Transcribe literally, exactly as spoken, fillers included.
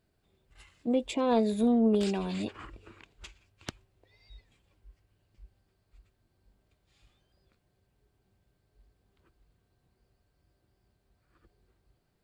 Let me try to zoom in on it.